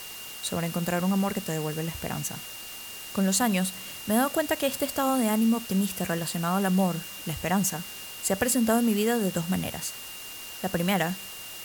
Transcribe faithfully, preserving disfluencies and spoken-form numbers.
sobre encontrar un amor que te devuelve la esperanza. Con los años, me he dado cuenta que este estado de ánimo optimista relacionado al amor, la esperanza, se ha presentado en mi vida de dos maneras. La primera